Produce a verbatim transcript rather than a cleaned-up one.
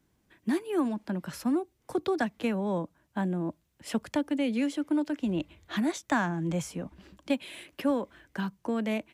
何を思ったのか、そのことだけをあの食卓で夕食の時に話したんですよ。で、今日学校で